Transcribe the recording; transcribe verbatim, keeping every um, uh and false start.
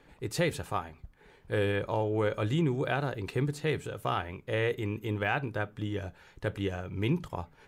et tabserfaring. Øh, og, og lige nu er der en kæmpe tabserfaring af en, en verden, der bliver, der bliver mindre,